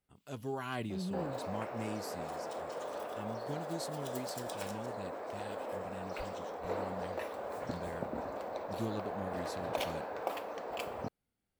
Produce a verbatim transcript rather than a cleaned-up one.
um, a variety of sorts. Mhm. Mark Macy's. I'm going to do some more research. I know that Gap and Banana Republic are on there. On there. Do a little bit more research, but